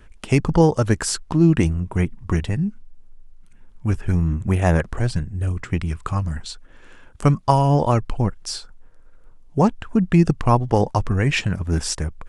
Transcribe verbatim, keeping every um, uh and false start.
capable of excluding Great Britain, with whom we have at present no treaty of commerce, from all our ports. What would be the probable operation of this step